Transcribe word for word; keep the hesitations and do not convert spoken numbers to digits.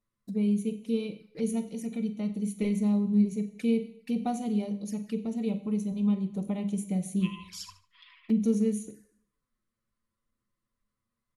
ve, dice que esa, esa carita de tristeza, uno dice, ¿qué, qué pasaría? O sea, ¿qué pasaría por ese animalito para que esté así? Entonces,